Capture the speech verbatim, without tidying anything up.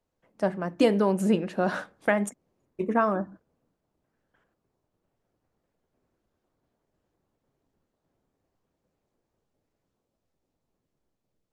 叫什么电动自行车，不然骑不上了。